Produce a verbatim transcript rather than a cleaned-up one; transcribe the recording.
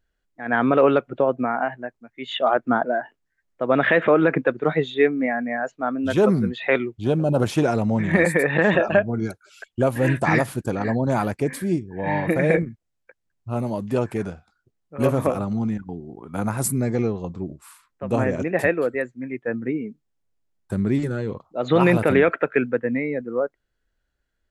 يعني عمال اقول لك بتقعد مع اهلك، مفيش قعد مع الاهل. طب انا خايف اقول لك انت بتروح الجيم، يعني اسمع منك لفظ جيم. مش حلو. جيم انا بشيل المونيا يا اسطى، بشيل المونيا. لف انت على لفه الالمونيا على كتفي وفاهم. انا مقضيها كده. لفه في اه. المونيا و... انا حاسس ان انا جالي الغضروف، طب ما يا ظهري زميلي قتب. حلوه دي يا زميلي، تمرين. تمرين، ايوه. اظن احلى انت تمرين. لياقتك البدنيه دلوقتي.